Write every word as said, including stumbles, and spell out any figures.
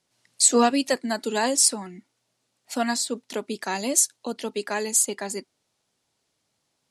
Su hábitat natural son: zonas subtropicales o tropicales secas de